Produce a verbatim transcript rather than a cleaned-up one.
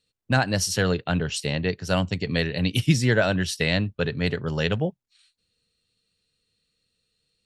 not necessarily understand it, because I don't think it made it any easier to understand, but it made it relatable.